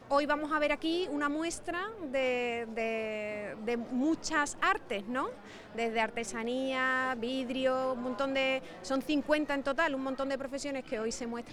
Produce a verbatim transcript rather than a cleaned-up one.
Hoy vamos a ver aquí una muestra de, de, de muchas artes, ¿no? Desde artesanía, vidrio, un montón de... son cincuenta en total, un montón de profesiones que hoy se muestran.